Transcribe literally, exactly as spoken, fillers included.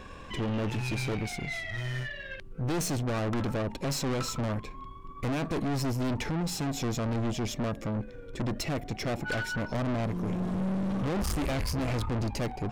to emergency services. This is why we developed S O S Smart, an app that uses the internal sensors on the user's smartphone to detect a traffic accident automatically. Once the accident has been detected,